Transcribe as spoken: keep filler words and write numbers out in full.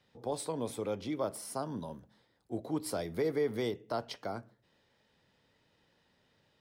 poslovno surađivati sa mnom, ukucaj w w w tačka